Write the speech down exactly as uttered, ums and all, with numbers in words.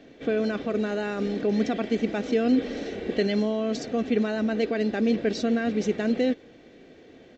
Fue una jornada con mucha participación, tenemos confirmadas más de cuarenta mil personas visitantes.